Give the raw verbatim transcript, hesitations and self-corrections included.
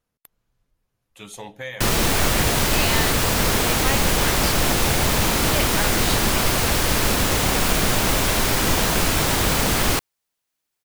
De son père. And they might want to get our